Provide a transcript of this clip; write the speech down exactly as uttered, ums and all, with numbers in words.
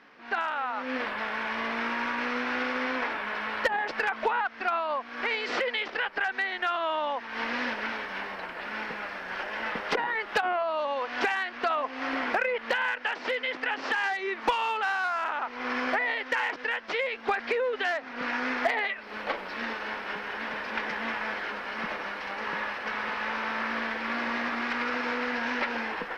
Da! Destra quattro e in sinistra tre meno! cento! cento! Ritarda a sinistra sei, vola! E destra cinque, chiude! E...